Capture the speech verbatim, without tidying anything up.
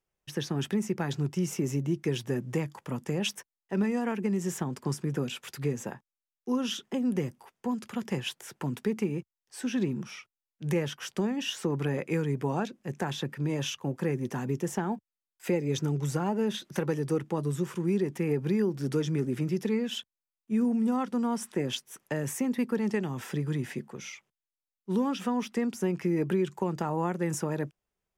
Estas são as principais notícias e dicas da DECO Proteste, a maior organização de consumidores portuguesa. Hoje, em deco ponto proteste ponto pt, sugerimos dez questões sobre a Euribor, a taxa que mexe com o crédito à habitação, férias não gozadas, trabalhador pode usufruir até abril de dois mil e vinte e três e o melhor do nosso teste, a cento e quarenta e nove frigoríficos. Longe vão os tempos em que abrir conta à ordem só era